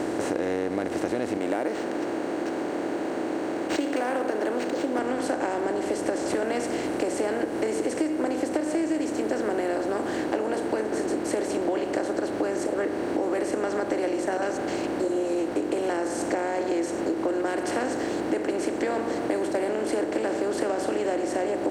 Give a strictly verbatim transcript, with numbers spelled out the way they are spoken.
eh, manifestaciones similares? Sí, claro, tendremos que sumarnos a manifestaciones que sean, es, es que manifestarse es de distintas maneras, ¿no? Algunas pueden ser simbólicas, otras pueden ser o verse más materializadas eh, en las calles, con marchas. De principio me gustaría anunciar que la F E U se va a solidarizar y a